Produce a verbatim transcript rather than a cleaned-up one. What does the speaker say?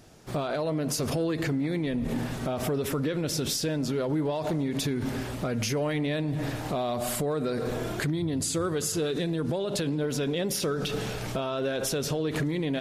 Uh, elements of Holy Communion uh, for the forgiveness of sins. We, we welcome you to uh, join in uh, for the communion service. Uh, in your bulletin, there's an insert uh, that says Holy Communion.